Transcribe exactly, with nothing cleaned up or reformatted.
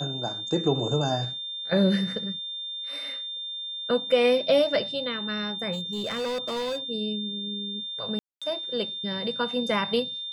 Nên làm tiếp luôn mùa thứ ba. Ừ. Ok, ê vậy khi nào mà rảnh thì alo tôi thì bọn mình xếp lịch ờ, đi coi phim rạp đi.